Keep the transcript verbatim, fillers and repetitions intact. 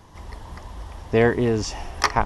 There is